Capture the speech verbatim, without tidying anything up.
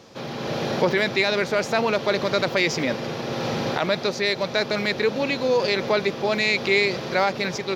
Posteriormente llegando personal SAMU, los cuales contratan fallecimiento. Al momento se contacta el Ministerio Público, el cual dispone que trabaje en el sitio